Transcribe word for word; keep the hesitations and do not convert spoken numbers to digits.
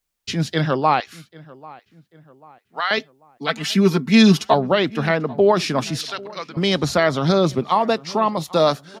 in her life, in her life, in her life, right? Like if she was abused or raped or had an abortion or she slept with other men besides her husband, all that trauma stuff